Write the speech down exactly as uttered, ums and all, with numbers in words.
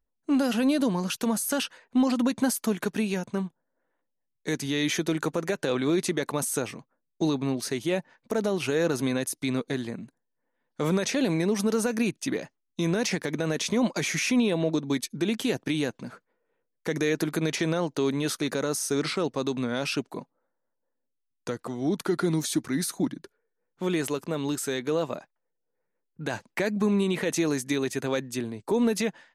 Даже не думала, что массаж может быть настолько приятным». «Это я еще только подготавливаю тебя к массажу», — улыбнулся я, продолжая разминать спину Эллен. «Вначале мне нужно разогреть тебя, иначе, когда начнем, ощущения могут быть далеки от приятных. Когда я только начинал, то несколько раз совершал подобную ошибку». «Так вот как оно все происходит», — влезла к нам лысая голова. Да, как бы мне не хотелось делать это в отдельной комнате,